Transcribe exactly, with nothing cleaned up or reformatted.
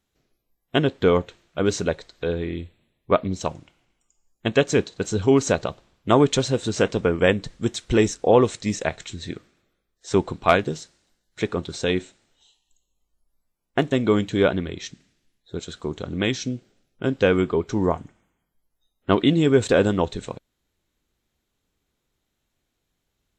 And at third, I will select a weapon sound. And that's it, that's the whole setup. Now we just have to set up a event which plays all of these actions here. So compile this, click on to save, and then go into your animation. So just go to animation, and there we'll go to run. Now in here we have to add a notify.